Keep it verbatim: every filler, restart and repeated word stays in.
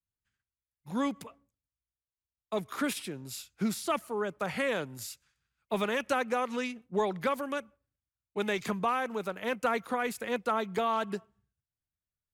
group of Christians who suffer at the hands of an anti-godly world government when they combine with an anti-Christ, anti-God